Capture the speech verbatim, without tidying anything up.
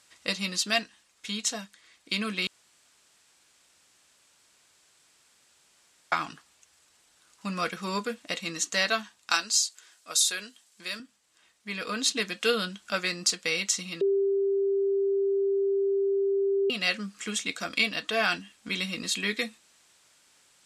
at hendes mand, Peter, endnu levede. Hun måtte håbe, at hendes datter, Ans og søn, Wim, ville undslippe døden og vende tilbage til hende. En af dem pludselig kom ind ad døren, ville hendes lykke